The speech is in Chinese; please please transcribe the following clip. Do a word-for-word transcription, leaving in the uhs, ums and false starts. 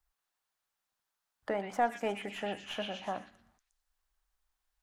对，你下次可以去吃试试看。